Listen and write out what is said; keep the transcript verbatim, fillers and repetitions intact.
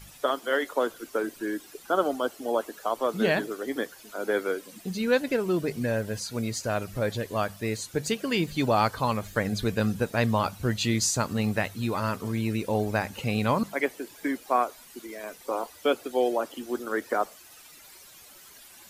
So I'm very close with those dudes. It's kind of almost more like a cover than yeah. it is a remix, you know, their version. Do you ever get a little bit nervous when you start a project like this, particularly if you are kind of friends with them, that they might produce something that you aren't really all that keen on? I guess there's two parts to the answer. First of all, like, you wouldn't reach out